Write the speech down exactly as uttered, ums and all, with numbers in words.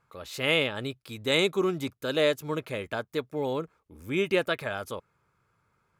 कशेंय आनी कितेंय करून जिखतलेच म्हूण खेळटात तें पळोवन वीट येता खेळाचो.